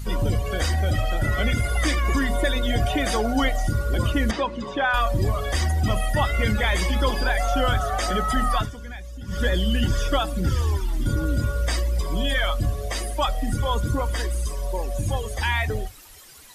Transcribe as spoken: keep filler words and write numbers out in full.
And it's Sick Breed telling you a kid's a witch, a kid's donkey child. Man, fuck them guys. If you go to that church and the priest starts talking that shit, you better leave, trust me. Yeah, fuck these false prophets, false idols.